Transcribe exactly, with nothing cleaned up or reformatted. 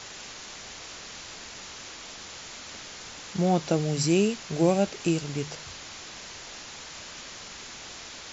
мотомузей город ирбит